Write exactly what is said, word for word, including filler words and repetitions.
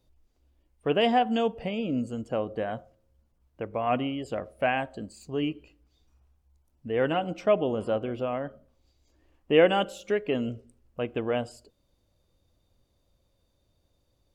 For they have no pains until death. Their bodies are fat and sleek. They are not in trouble as others are. They are not stricken like the rest.